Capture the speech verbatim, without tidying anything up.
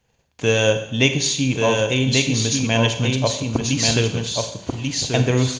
the legacy the of A N C mismanagement of the police service of the police service and the